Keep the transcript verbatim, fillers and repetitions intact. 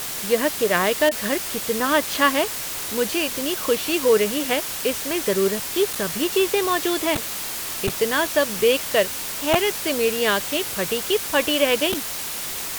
यह किराए का घर कितना अच्छा है! मुझे इतनी खुशी हो रही है, इसमें ज़रूरत की सभी चीज़ें मौजूद हैं। इतना सब देखकर हैरत से मेरी आँखें फटी की फटी रह गईं।